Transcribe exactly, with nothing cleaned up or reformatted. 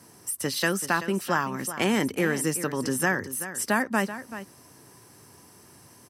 to show-stopping flowers and irresistible desserts. Start by...